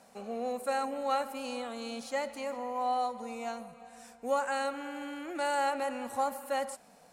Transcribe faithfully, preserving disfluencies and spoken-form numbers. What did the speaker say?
فهو في عيشة راضية وأما من خفت